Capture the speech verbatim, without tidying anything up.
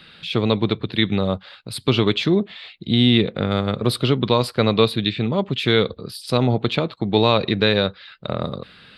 що вона буде потрібна споживачу. І е, розкажи, будь ласка, на досвіді Фінмапу, чи з самого початку була ідея е,